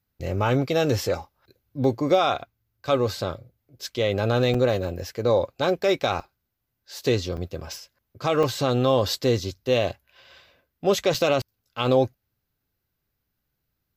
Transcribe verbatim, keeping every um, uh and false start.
ね、前向きなんですよ。僕がカルロスさん付き合いななねんぐらいなんですけど、何回かステージを見てます。カルロスさんのステージって、もしかしたらあの